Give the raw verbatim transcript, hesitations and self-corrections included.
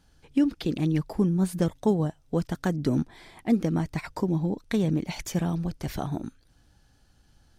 يمكن أن يكون مصدر قوة وتقدم عندما تحكمه قيم الاحترام والتفاهم.